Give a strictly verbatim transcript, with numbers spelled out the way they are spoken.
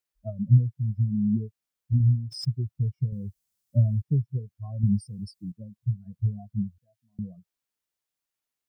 um, emotional journey with these more superficial, uh, first world problems, so to speak, like can I pay off in the death monologue.